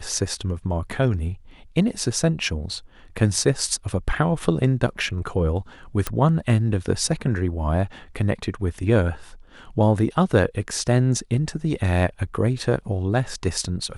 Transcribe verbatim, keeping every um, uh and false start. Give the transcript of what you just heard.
system of Marconi, in its essentials, consists of a powerful induction coil with one end of the secondary wire connected with the Earth, while the other extends into the air a greater or less distance